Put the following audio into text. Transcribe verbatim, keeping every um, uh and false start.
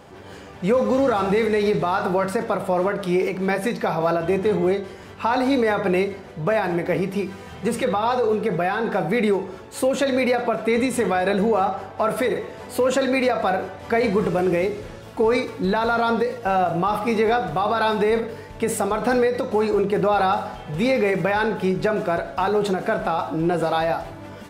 योग गुरु रामदेव ने ये बात व्हाट्सएप पर फॉरवर्ड किए एक मैसेज का हवाला देते हुए हाल ही में अपने बयान में कही थी, जिसके बाद उनके बयान का वीडियो सोशल मीडिया पर तेज़ी से वायरल हुआ और फिर सोशल मीडिया पर कई गुट बन गए। कोई लाला रामदेव माफ़ कीजिएगा बाबा रामदेव के समर्थन में तो कोई उनके द्वारा दिए गए बयान की जमकर आलोचना करता नजर आया।